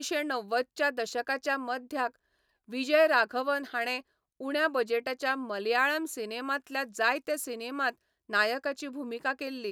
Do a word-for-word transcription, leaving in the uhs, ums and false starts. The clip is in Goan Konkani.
एकुणशे णव्वदच्या दशकाच्या मध्याक विजयराघवन हाणें उण्या बजेटाच्या मलयाळम सिनेमांतल्या जायत्या सिनेमांत नायकाची भुमिका केल्ली.